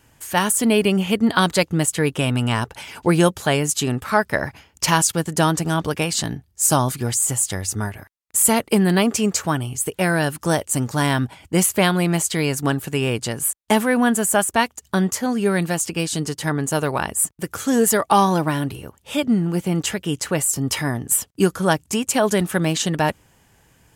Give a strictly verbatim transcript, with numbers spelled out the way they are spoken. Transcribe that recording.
fascinating hidden object mystery gaming app where you'll play as June Parker, tasked with a daunting obligation: solve your sister's murder. Set in the nineteen twenties, the era of glitz and glam, this family mystery is one for the ages. Everyone's a suspect until your investigation determines otherwise. The clues are all around you, hidden within tricky twists and turns. You'll collect detailed information about